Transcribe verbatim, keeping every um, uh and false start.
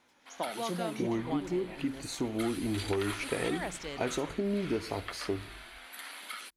Poolhütten gibt es sowohl in Holstein als auch in Niedersachsen.